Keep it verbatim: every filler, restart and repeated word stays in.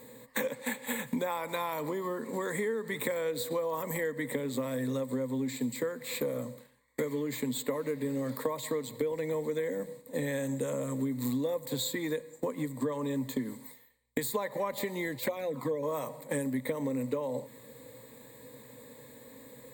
Nah, nah, we were, we're here because, well, I'm here because I love Revolution Church. Uh, Revolution started in our Crossroads building over there, and uh, we've loved to see that what you've grown into. It's like watching your child grow up and become an adult.